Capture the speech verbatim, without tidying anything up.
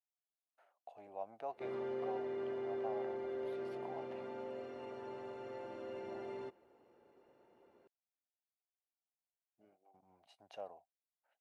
거의 완벽에 가까운 영화다라고 볼 수 있을 것 같아요. 음, 음, 진짜로